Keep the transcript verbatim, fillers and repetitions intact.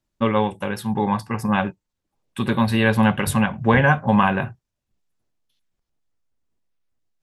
lo tal vez un poco más personal. ¿Tú te consideras una persona buena o mala?